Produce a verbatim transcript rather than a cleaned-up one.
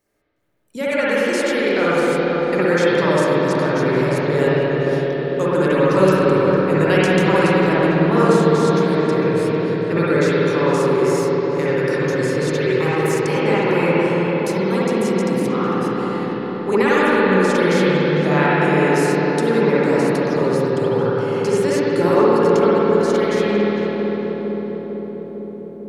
Yeah, you know, the history of immigration policy in this country has been open the door, close the door. In the nineteen twenties, we had the most restrictive immigration policies in the country's history, and it stayed that way till nineteen sixty-five. We now have an administration that is doing their best to close the door. Does this go with the Trump administration?